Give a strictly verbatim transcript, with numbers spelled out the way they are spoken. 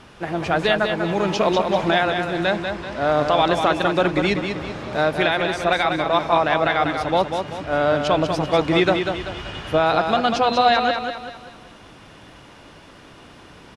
احنا مش عايزين احنا كجمهور ان شاء الله طموحنا يعلى باذن الله. آه طبعا لسه عندنا مدرب جديد، آه في لعيبه لسه راجعه من الراحه، لعيبه راجعه من الاصابات، آه ان شاء الله في صفقات جديده، فاتمنى ان شاء الله يعني